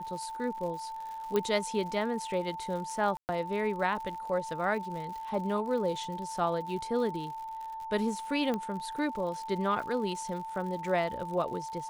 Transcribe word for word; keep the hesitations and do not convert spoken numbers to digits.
mental scruples, which, as he had demonstrated to himself by a very rapid course of argument, had no relation to solid utility. But his freedom from scruples did not release him from the dread of what was dishonorable.